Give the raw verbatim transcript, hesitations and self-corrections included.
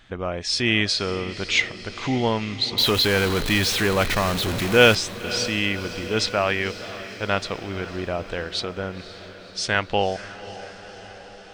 by C, so the, tr the coulombs associated with these three electrons would be this, the C would be this value, and that's what we would read out there. So then sample